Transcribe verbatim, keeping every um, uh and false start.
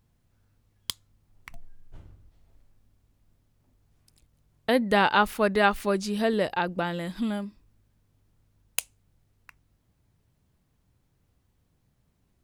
Eda afɔ ɖe afɔ dzi hele agbalẽ xlẽm.